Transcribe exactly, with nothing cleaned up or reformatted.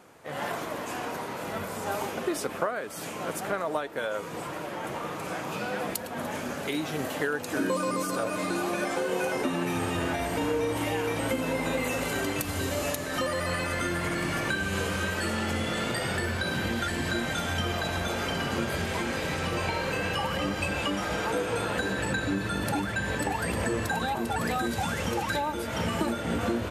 I'd be surprised. That's kind of like a Asian characters and stuff.